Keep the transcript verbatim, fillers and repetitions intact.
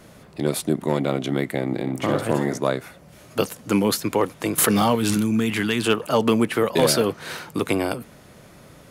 you know, Snoop going down to Jamaica and, and transforming right. his life. But the most important thing for now is the new Major Lazer album, which we're yeah. also looking at.